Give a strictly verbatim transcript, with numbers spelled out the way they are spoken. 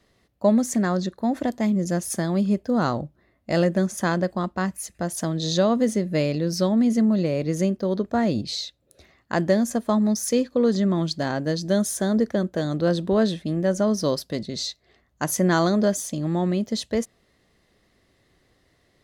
como sinal de confraternização e ritual. Ela é dançada com a participação de jovens e velhos, homens e mulheres em todo o país. A dança forma um círculo de mãos dadas, dançando e cantando as boas-vindas aos hóspedes, assinalando assim um momento especial.